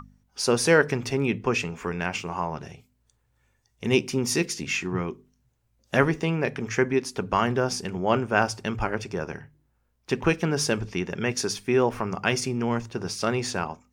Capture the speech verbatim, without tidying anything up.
So Sarah continued pushing for a national holiday. In eighteen sixty, she wrote, "Everything that contributes to bind us in one vast empire together, to quicken the sympathy that makes us feel from the icy north to the sunny south,